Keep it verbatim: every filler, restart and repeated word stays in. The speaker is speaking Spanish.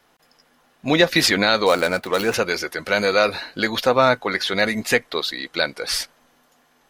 Muy aficionado a la naturaleza desde temprana edad, le gustaba coleccionar insectos y plantas.